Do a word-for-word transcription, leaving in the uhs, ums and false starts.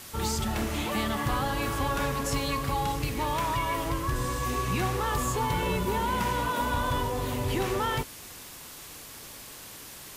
And I'll follow you forever till you call me home. You're my savior. You're my